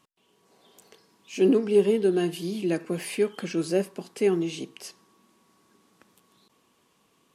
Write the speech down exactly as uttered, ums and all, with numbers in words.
Je n'oublierai de ma vie la coiffure que Joseph portait en Égypte.